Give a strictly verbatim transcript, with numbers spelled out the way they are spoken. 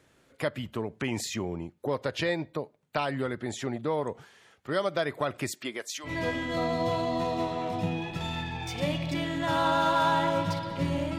Capitolo pensioni, quota cento, taglio alle pensioni d'oro. Proviamo a dare qualche spiegazione.